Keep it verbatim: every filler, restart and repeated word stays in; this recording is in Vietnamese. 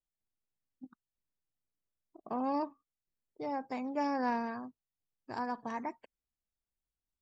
Ồ, thế là tính ra là là là quá đắt.